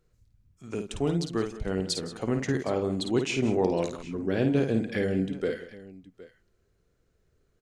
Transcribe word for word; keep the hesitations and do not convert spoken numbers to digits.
The twins' birth parents are Coventry Island's witch and warlock Miranda and Aaron Dubert.